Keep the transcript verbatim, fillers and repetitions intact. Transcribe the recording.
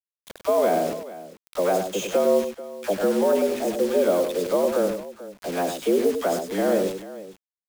Boaz. Boaz the show, and her mourning as the widow is over, and has Jesus Christ married.